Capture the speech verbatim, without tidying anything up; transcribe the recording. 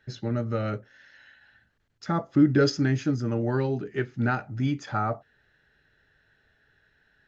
It's one of the top food destinations in the world, if not the top.